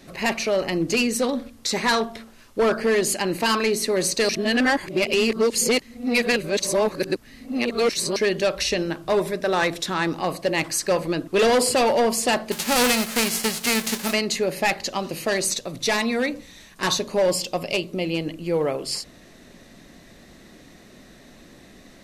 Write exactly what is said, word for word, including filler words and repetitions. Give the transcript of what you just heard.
petrol and diesel to help workers and families who are still reduction over the lifetime of the next government. We'll also offset the toll increases due to come into effect on the first of January at a cost of eight million euros.